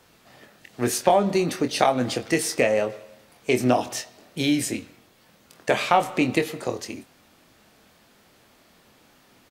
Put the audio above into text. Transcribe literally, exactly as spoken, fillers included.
Responding to a challenge of this scale is not easy. There have been difficulties.